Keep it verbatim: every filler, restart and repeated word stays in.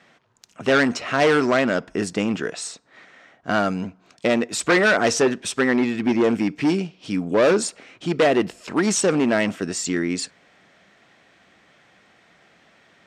their entire lineup is dangerous. Um, and Springer, I said Springer needed to be the M V P. He was. He batted three seventy-nine for the series.